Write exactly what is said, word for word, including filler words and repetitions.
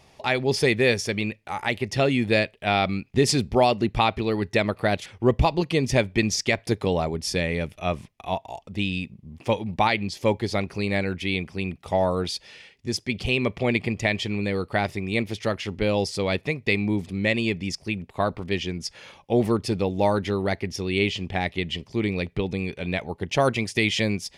I will say this. I mean, I could tell you that um, this is broadly popular with Democrats. Republicans have been skeptical, I would say, of of uh, the fo- Biden's focus on clean energy and clean cars. This became a point of contention when they were crafting the infrastructure bill. So I think they moved many of these clean car provisions over to the larger reconciliation package, including like building a network of charging stations.